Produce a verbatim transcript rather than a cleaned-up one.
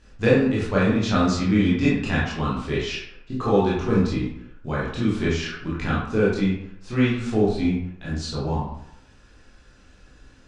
Then, if by any chance he really did catch one fish, he called it twenty, while two fish would count thirty, three forty, and so on.